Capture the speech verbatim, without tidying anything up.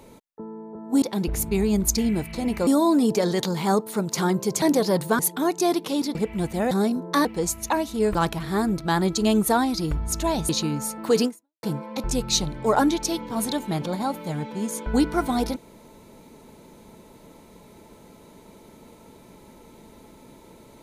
With an experienced team of clinical, we all need a little help from time to time, and at Advance, our dedicated hypnotherapy time therapists are here like a hand managing anxiety, stress issues, quitting smoking, addiction, or undertake positive mental health therapies. We provide an